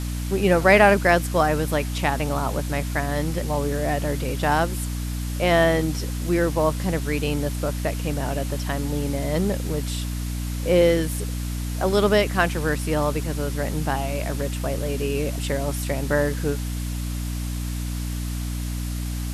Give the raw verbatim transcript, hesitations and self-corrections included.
You know, right out of grad school, I was like chatting a lot with my friend while we were at our day jobs. And we were both kind of reading this book that came out at the time, Lean In, which is a little bit controversial because it was written by a rich white lady, Sheryl Strandberg, who